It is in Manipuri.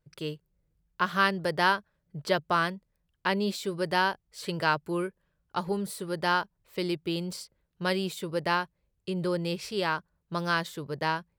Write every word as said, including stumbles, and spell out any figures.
ꯀꯦ ꯑꯍꯥꯟꯕꯗ ꯖꯄꯥꯟ, ꯑꯅꯤꯁꯨꯕꯗ ꯁꯤꯡꯒꯥꯄꯨꯔ, ꯑꯍꯨꯝꯁꯨꯕꯗ ꯐꯤꯂꯤꯄꯤꯟꯁ, ꯃꯔꯤꯁꯨꯕꯗ ꯏꯟꯗꯣꯅꯦꯁꯤꯌꯥ, ꯃꯉꯥꯁꯨꯕꯗ